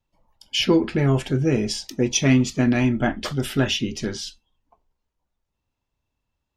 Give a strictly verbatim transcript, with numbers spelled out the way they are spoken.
Shortly after this, they changed their name back to the Flesh Eaters.